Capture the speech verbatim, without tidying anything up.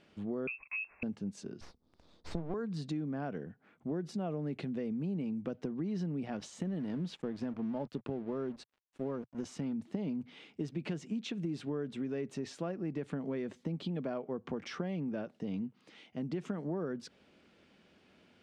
word sentences. So words do matter. Words not only convey meaning, but the reason we have synonyms, for example, multiple words for the same thing, is because each of these words relates a slightly different way of thinking about or portraying that thing, and different words